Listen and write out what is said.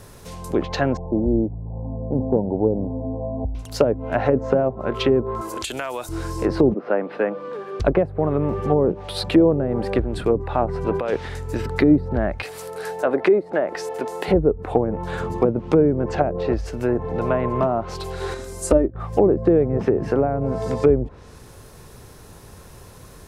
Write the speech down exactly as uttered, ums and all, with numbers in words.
which tends to use stronger wind. So a head sail, a jib, a genoa, it's all the same thing. I guess one of the more obscure names given to a part of the boat is the gooseneck. Now the gooseneck's the pivot point where the boom attaches to the, the main mast. So all it's doing is it's allowing the boom